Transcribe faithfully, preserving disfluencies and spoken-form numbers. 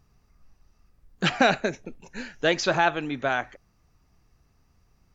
Thanks for having me back.